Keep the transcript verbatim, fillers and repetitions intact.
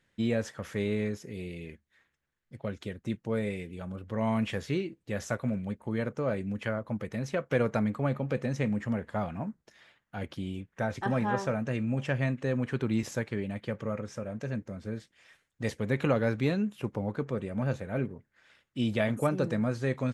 días, cafés, eh, de cualquier tipo de, digamos, brunch, así, ya está como muy cubierto, hay mucha competencia, pero también como hay competencia, hay mucho mercado, ¿no? Aquí, así como hay Ajá. restaurantes, hay mucha gente, mucho turista que viene aquí a probar restaurantes, entonces, después de que lo hagas bien, supongo que podríamos hacer algo. Y ya en cuanto a Sí. temas de